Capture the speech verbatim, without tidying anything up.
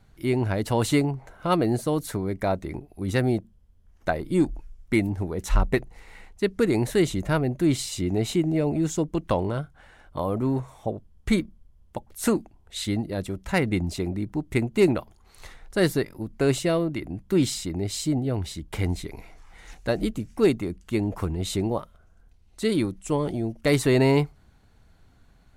婴孩出生，他们所处的家庭为什么带有贫富的差别？这不能说是他们对神的信仰有所不同啊！哦，如虎皮博处，神也就太人性而不平等了。再说有多少人对神的信仰是虔诚的，但一直过着艰困的生活，这又怎样解释呢？